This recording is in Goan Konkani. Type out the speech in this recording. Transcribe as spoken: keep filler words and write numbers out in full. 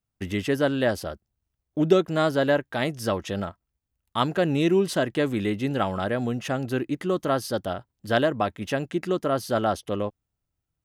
गरजेचे जाल्ले आसात. उदक ना जाल्यार कांयच जावचें ना. आमकां नेरुल सारक्या विलेजीन रावण्यांऱ्या मनशांक जर इतलो त्रास जाता, जाल्यार बाकीच्यांक कितलो त्रास जाला आसतलो?